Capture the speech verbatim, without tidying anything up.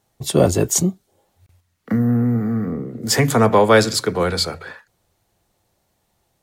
zu ersetzen? Es hängt von der Bauweise des Gebäudes ab.